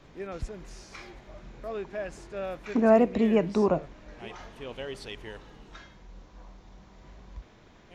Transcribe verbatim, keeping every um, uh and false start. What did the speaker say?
Говори привет, дура.